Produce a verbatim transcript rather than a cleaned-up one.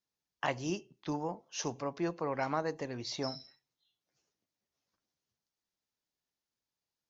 Allí tuvo su propio programa de televisión.